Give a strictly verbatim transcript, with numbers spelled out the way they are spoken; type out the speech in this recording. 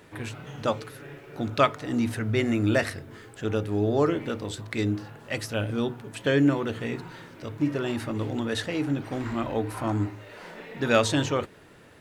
Dat contact en die verbinding leggen. Zodat we horen dat als het kind extra hulp of steun nodig heeft, dat niet alleen van de onderwijsgevende komt, maar ook van de welzijnszorg.